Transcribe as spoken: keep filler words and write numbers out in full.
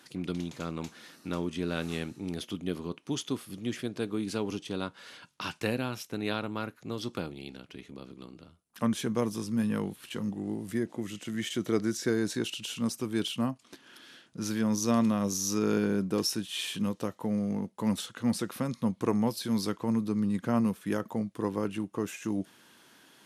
takim dominikanom na udzielanie studniowych odpustów w Dniu Świętego ich założyciela, a teraz ten jarmark no zupełnie inaczej chyba wygląda. On się bardzo zmieniał w ciągu wieków. Rzeczywiście tradycja jest jeszcze trzynastowieczna, związana z dosyć no, taką konsekwentną promocją zakonu dominikanów, jaką prowadził Kościół